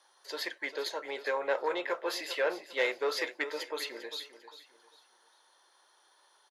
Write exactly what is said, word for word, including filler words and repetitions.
Estos circuitos admiten una única posición y hay dos circuitos posibles.